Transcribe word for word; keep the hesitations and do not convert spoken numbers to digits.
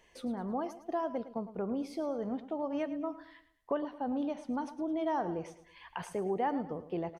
Es una muestra del compromiso de nuestro gobierno con las familias más vulnerables, asegurando que el